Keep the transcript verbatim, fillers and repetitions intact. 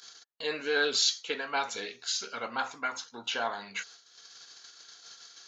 Inverse kinematics are a mathematical challenge.